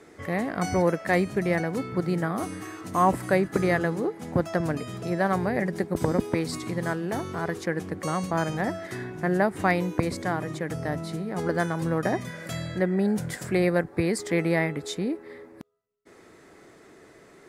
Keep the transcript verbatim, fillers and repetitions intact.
அப்புறம் ஒரு கைப்பிடி அளவு புதினா, ஆஃப் கைப்பிடி அளவு கொத்தமல்லி, இதான் நம்ம எடுத்துக்க போகிற பேஸ்ட். இது நல்லா அரைச்சி எடுத்துக்கலாம். பாருங்கள், நல்லா ஃபைன் பேஸ்ட்டாக அரைச்சி எடுத்தாச்சு. அவ்வளோதான், நம்மளோட இந்த மின்ட் ஃப்ளேவர் பேஸ்ட் ரெடி ஆகிடுச்சு.